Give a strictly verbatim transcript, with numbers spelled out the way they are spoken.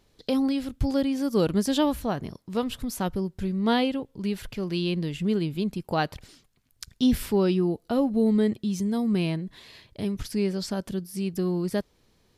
É um livro polarizador, mas eu já vou falar nele. Vamos começar pelo primeiro livro que eu li em dois mil e vinte e quatro e foi o A Woman is No Man. Em português ele está traduzido exatamente